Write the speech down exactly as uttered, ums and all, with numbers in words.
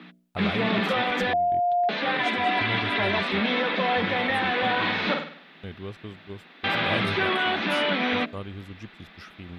allein in Beziehung lebt. Nee, du hast, du hast, du hast einen Satz gerade hier so Gypsies beschrieben.